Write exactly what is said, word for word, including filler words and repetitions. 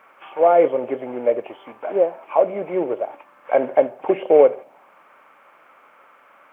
thrive on giving you negative feedback. Yeah. How do you deal with that and, and push forward?